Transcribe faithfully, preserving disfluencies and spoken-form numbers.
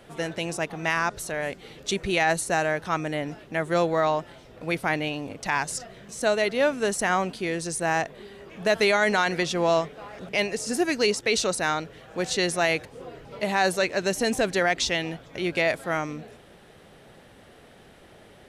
Then things like maps or G P S that are common in, in our real world wayfinding tasks. So the idea of the sound cues is that that they are non-visual, and specifically spatial sound, which is like it has like the sense of direction that you get from